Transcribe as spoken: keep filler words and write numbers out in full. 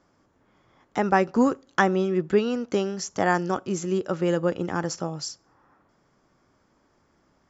And by good, I mean we bring in things that are not easily available in other stores.